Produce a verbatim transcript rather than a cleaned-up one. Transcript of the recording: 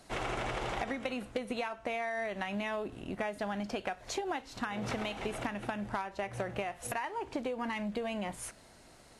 everybody's busy out there, and I know you guys don't want to take up too much time to make these kind of fun projects or gifts. What I like to do when I'm doing a